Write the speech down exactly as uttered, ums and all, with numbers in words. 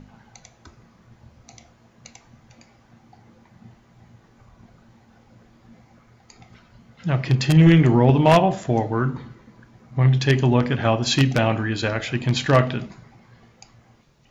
Now, continuing to roll the model forward, I'm going to take a look at how the seat boundary is actually constructed.